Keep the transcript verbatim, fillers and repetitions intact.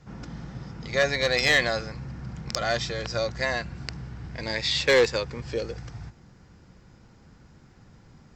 You guys ain't gonna hear nothing, but I sure as hell can. And I sure as hell can feel it.